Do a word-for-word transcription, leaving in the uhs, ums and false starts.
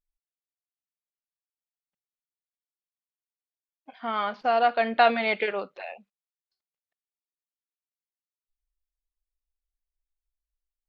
हाँ, सारा कंटामिनेटेड होता है।